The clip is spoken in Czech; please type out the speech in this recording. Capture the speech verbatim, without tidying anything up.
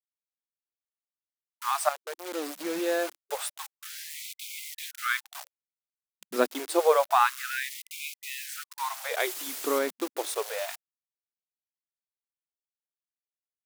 A základní rozdíl je postup projektu. Zatímco Vodopád je z tvorby í té projektu po sobě,